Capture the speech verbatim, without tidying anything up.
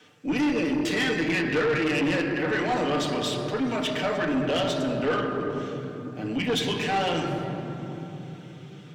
We didn't intend to get dirty, and yet every one of us was pretty much covered in dust and dirt. And we just looked kind of